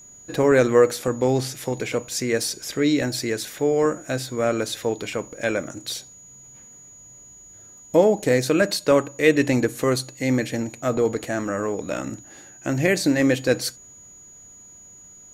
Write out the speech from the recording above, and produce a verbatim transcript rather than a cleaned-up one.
The tutorial works for both Photoshop C S three and C S four as well as Photoshop Elements. Okay, so let's start editing the first image in Adobe Camera Raw then. And here's an image that's